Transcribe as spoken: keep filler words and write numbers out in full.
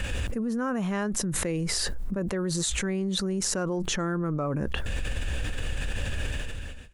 It was not a handsome face, but there was a strangely subtle charm about it.